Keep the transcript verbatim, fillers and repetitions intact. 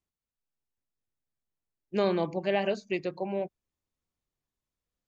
No, no, porque el arroz frito es como,